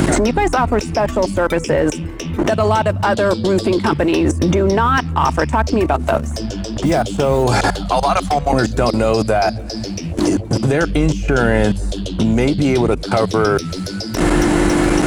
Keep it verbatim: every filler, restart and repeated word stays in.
And you guys offer special services that a lot of other roofing companies do not offer. Talk to me about those. Yeah, so a lot of homeowners don't know that their insurance may be able to cover